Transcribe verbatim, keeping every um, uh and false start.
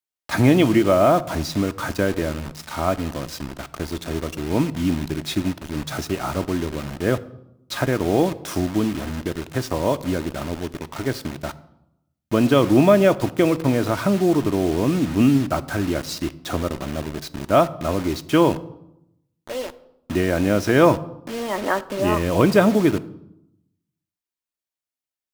당연히 우리가 관심을 가져야 되는 사안인 것 같습니다. 그래서 저희가 좀 이 문제를 지금부터 좀 자세히 알아보려고 하는데요. 차례로 두 분 연결을 해서 이야기 나눠보도록 하겠습니다. 먼저 루마니아 국경을 통해서 한국으로 들어온 문 나탈리아 씨 전화로 만나보겠습니다. 나와 계시죠? 네. 네, 안녕하세요. 네, 안녕하세요. 예, 언제 한국에 들...